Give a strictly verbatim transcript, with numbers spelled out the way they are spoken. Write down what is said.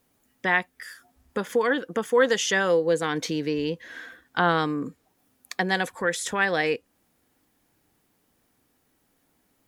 back before before the show was on T V. Um, and then, of course, Twilight.